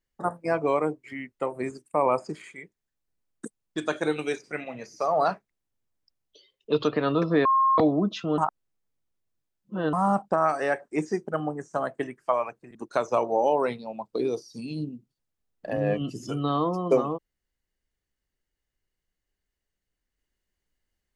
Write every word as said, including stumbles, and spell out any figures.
pra mim agora de talvez ir pra lá assistir. Você tá querendo ver esse Premonição, é? Eu tô querendo ver. É o último. Ah, ah tá. É, esse Premonição é aquele que fala daquele, do casal Warren, ou uma coisa assim. É, hum, que, não, que, não.